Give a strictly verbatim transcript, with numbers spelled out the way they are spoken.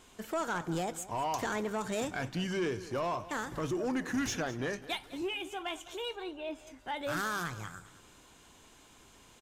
Vorraten jetzt? Ah, für eine Woche? Äh, dieses, ja. ja. Also ohne Kühlschrank, ne? Ja, hier ist so was Klebriges. Warte. Ah, ja.